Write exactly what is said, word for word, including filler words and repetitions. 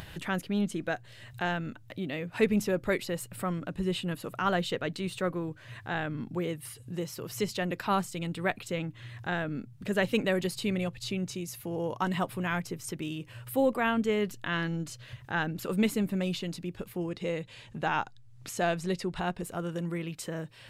the trans community, but um, you know, hoping to approach this from a position of sort of allyship. I do struggle um, with this sort of cisgender casting and directing um, because I think there are just too many opportunities for unhelpful narratives to be foregrounded and um, sort of misinformation to be put forward here that serves little purpose other than really to